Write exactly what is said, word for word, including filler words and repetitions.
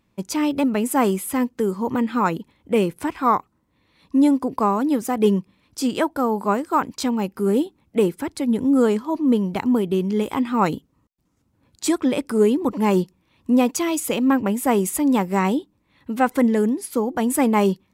trai đem bánh dày sang từ hôm ăn hỏi để phát họ. Nhưng cũng có nhiều gia đình chỉ yêu cầu gói gọn trong ngày cưới để phát cho những người hôm mình đã mời đến lễ ăn hỏi. Trước lễ cưới một ngày, nhà trai sẽ mang bánh dày sang nhà gái, và phần lớn số bánh dày này